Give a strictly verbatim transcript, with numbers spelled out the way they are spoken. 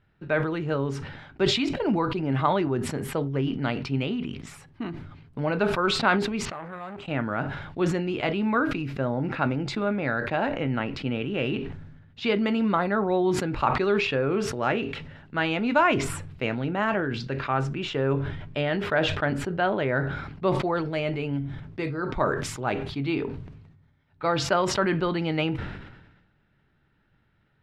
the Beverly Hills, but she's been working in Hollywood since the late nineteen eighties. Hmm. One of the first times we saw her on camera was in the Eddie Murphy film Coming to America in nineteen eighty-eight. She had many minor roles in popular shows like Miami Vice, Family Matters, The Cosby Show, and Fresh Prince of Bel-Air before landing bigger parts like you do. Garcelle started building a name